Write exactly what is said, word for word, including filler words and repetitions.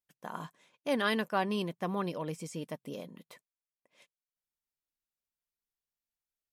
En ainakaan niin, että moni olisi siitä tiennyt.